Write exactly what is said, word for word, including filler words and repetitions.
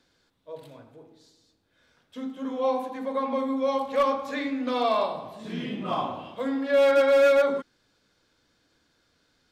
of my voice. Tuturu fiti whakamu o kia tina. Tina. Humie.